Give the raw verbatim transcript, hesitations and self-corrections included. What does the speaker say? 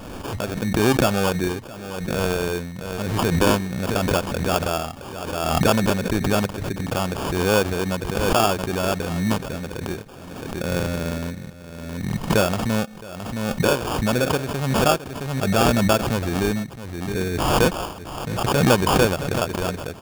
אז אתם תראו כמה אדם נתן את ההצגה, גם את המצית, גם את הסדרה המסתרת, גם את הסדרה שלה באמת המסתרת. אנחנו בערך, מה לדעת בסוף המשחק? עדיין הבת מובילים, סט, חושב לה בסדר, סליחה, סליחה,